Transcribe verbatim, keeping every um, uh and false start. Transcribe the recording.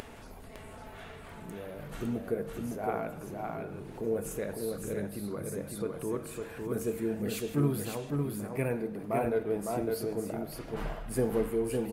democratizado, com acesso, garantindo acesso a todos, mas havia uma explosão, explosão grande demanda do ensino secundário. Desenvolveu